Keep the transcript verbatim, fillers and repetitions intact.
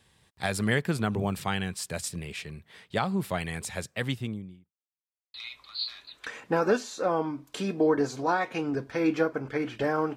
As America's number one finance destination, Yahoo Finance has everything you need. Now this um, keyboard is lacking the page up and page down